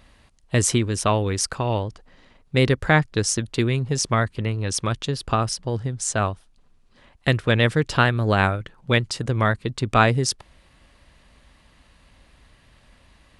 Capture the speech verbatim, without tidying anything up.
as he was always called, made a practice of doing his marketing as much as possible himself, and whenever time allowed, went to the market to buy his